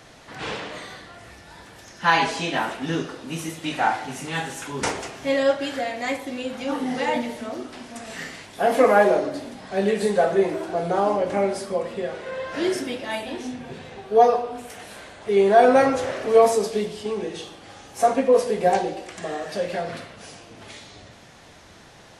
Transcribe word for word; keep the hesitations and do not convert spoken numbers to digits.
Hi, Sheila. Look, this is Peter. He's new at the school. Hello, Peter. Nice to meet you. Where are you from? I'm from Ireland. I lived in Dublin, but now my parents go here. Do you speak Irish? Well, in Ireland, we also speak English. Some people speak Gaelic, but I can't.